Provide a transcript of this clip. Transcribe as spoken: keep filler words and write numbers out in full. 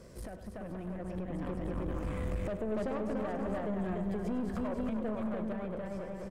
subsequently has given. But the result of that has been a disease called endocarditis.